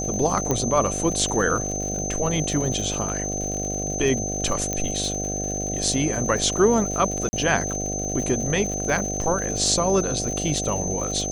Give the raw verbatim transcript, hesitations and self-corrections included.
The block was about a foot square and twenty-two inches high. Big, tough piece. You see, and by screwing up the jack, we could make that part as solid as the keystone was.